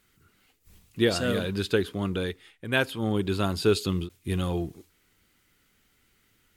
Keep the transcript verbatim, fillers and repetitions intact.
Yeah, so, yeah, it just takes one day. And that's when we design systems, you know,